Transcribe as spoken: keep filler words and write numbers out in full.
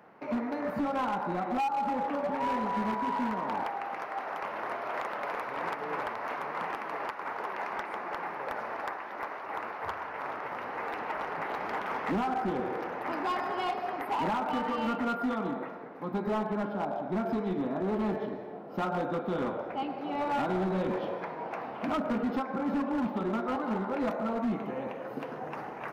Menzionati, applausi e complimenti da tutti noi. Grazie. Grazie, congratulazioni. Potete anche lasciarci. Grazie mille, arrivederci. Salve dottore. Thank you. Arrivederci. No, perché ci ha preso gusto, rimangono voi applaudite.